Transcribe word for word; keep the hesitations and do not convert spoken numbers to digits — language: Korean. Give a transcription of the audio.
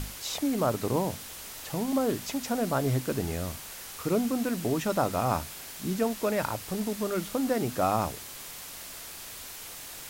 침이 마르도록 정말 칭찬을 많이 했거든요. 그런 분들 모셔다가 이 정권의 아픈 부분을 손대니까